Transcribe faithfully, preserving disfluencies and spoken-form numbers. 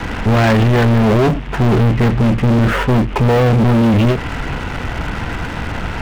Wagia Noro pour interpréter le folklore bolivien.